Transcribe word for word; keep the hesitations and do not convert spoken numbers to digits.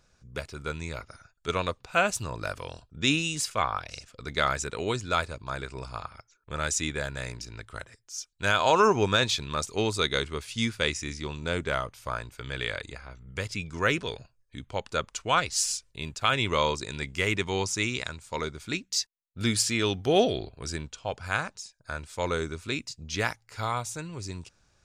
better than the other. But on a personal level, these five are the guys that always light up my little heart when I see their names in the credits. Now, honourable mention must also go to a few faces you'll no doubt find familiar. You have Betty Grable, who popped up twice in tiny roles in The Gay Divorcee and Follow the Fleet. Lucille Ball was in Top Hat and Follow the Fleet. Jack Carson was in